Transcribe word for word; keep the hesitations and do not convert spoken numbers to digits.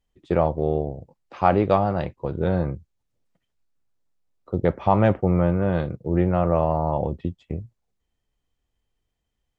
브릿지라고 다리가 하나 있거든. 그게 밤에 보면은 우리나라 어디지?